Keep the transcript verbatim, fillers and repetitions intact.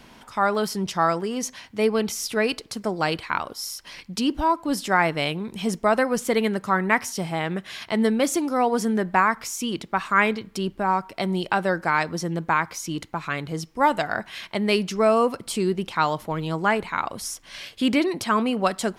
Carlos and Charlie's, they went straight to the lighthouse. Deepak was driving, his brother was sitting in the car next to him, and the missing girl was in the back seat behind Deepak, and the other guy was in the back seat behind his brother, and they drove to the California lighthouse. He didn't tell me what took